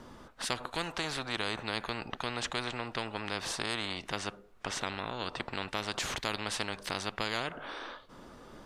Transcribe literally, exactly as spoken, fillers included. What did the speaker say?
Só que quando tens o direito, não é? Quando, quando as coisas não estão como deve ser e estás a passar mal, ou tipo não estás a desfrutar de uma cena que estás a pagar,